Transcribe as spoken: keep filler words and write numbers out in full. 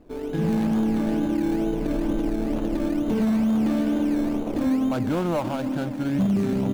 I go to the high country.